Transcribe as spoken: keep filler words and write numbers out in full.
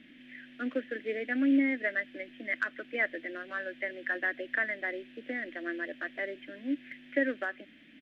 În cursul zilei de mâine, vremea se menține apropiată de normalul termic al datei calendaristice în cea mai mare parte a regiunii. Cerul va fi